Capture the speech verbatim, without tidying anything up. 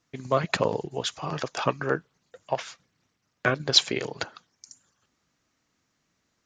Michael was part of the hundred of Andersfield.